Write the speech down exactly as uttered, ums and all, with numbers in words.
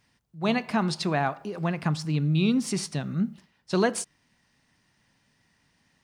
when it comes to our when it comes to the immune system, so let's